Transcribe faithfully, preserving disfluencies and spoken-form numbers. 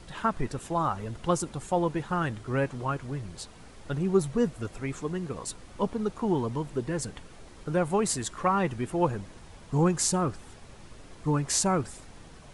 happy to fly and pleasant to follow behind great white wings, and he was with the three flamingos, up in the cool above the desert, and their voices cried before him, "Going south, going south,